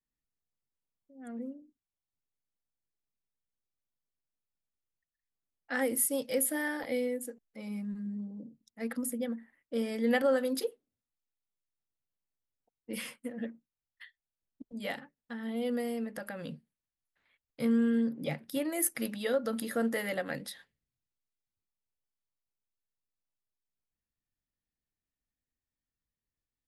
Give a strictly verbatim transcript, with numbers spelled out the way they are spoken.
A ver. Ay, sí, esa es, em, ay, ¿cómo se llama? Eh, Leonardo da Vinci. Ya, a ver, me, me toca a mí. Em, ya, ¿quién escribió Don Quijote de la Mancha?